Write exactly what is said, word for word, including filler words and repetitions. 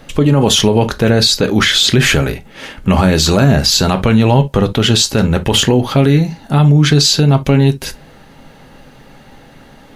Hospodinovo slovo, které jste už slyšeli. Mnohé zlé se naplnilo, protože jste neposlouchali, a může se naplnit